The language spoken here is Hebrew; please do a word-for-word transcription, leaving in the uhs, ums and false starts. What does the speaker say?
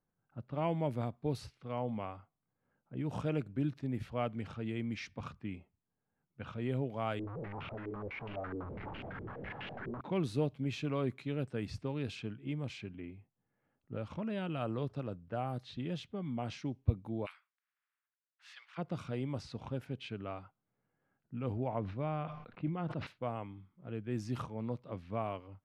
הטראומה והפוסט-טראומה היו חלק בלתי נפרד מחיי משפחתי, בחיי הוריי. כל זאת, מי שלא הכיר את ההיסטוריה של אמא שלי, לא יכול היה לעלות על הדעת שיש בה משהו פגוע. שמחת החיים הסוחפת שלה לא הועבה כמעט אף פעם על ידי זיכרונות עבר